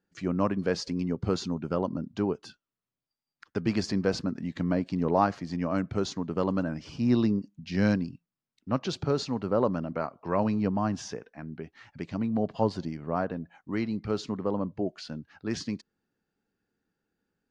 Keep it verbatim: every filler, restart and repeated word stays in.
If you're not investing in your personal development, do it. The biggest investment that you can make in your life is in your own personal development and healing journey. Not just personal development about growing your mindset and be, becoming more positive, right? And reading personal development books and listening to